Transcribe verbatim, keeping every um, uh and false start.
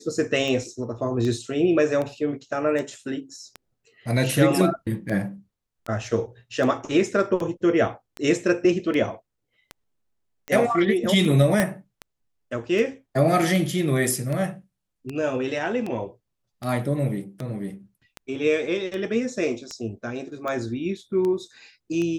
se você tem essas plataformas de streaming, mas é um filme que está na Netflix. A Netflix chama... é. Ah, show. Chama Extraterritorial. Extraterritorial. É, é um, um argentino, é um... não é? É o quê? É um argentino esse, não é? Não, ele é alemão. Ah, então não vi, então não vi. Ele é, ele é bem recente, assim, tá entre os mais vistos. E